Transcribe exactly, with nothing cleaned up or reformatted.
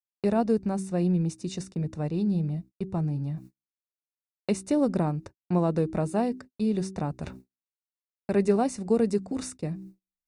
и радует нас своими мистическими творениями и поныне. Эстела Грант, молодой прозаик и иллюстратор. Родилась в городе Курске